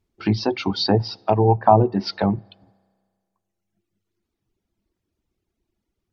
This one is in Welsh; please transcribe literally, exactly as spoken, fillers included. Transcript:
Pris y trowsus ar ôl cael y disgownt.